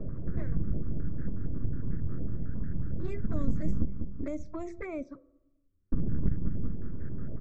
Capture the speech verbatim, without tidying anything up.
Y entonces, después de eso,